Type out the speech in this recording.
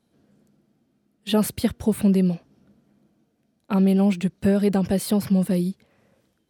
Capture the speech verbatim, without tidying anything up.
J'inspire profondément. Un mélange de peur et d'impatience m'envahit.